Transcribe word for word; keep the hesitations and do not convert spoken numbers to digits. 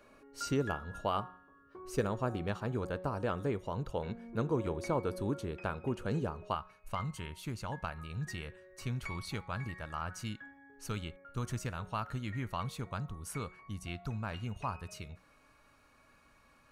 西兰花，西兰花里面含有的大量类黄酮能够有效地阻止胆固醇氧化，防止血小板凝结，清除血管里的垃圾。所以多吃西兰花可以预防血管堵塞以及动脉硬化的情况。